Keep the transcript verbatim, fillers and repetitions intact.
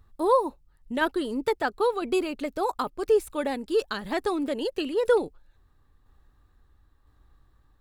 ఓ! నాకు ఇంత తక్కువ వడ్డీ రేట్లతో అప్పు తీసుకోడానికి అర్హత ఉందని తెలియదు.